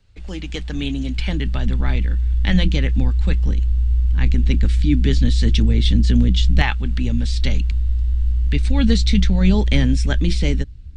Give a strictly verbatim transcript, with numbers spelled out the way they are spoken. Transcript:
quickly to get the meaning intended by the writer, and then get it more quickly. I can think of few business situations in which that would be a mistake. Before this tutorial ends, let me say that